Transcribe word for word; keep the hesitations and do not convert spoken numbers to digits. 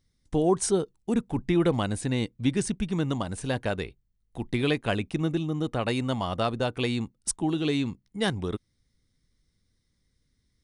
Sports ഒരു കുട്ടിയുടെ മനസ്സിനെ വികസിപ്പിക്കുമെന്ന് മനസ്സിലാക്കാതെ കുട്ടികളെ കളിക്കുന്നതിൽ നിന്ന് തടയുന്ന മാതാപിതാക്കളെയും സ്കൂളുകളെയും ഞാൻ വെറുക്കുന്നു.